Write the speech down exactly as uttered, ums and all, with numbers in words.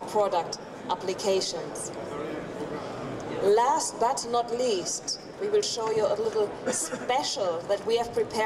product applications. Last but not least, we will show you a little special that we have prepared.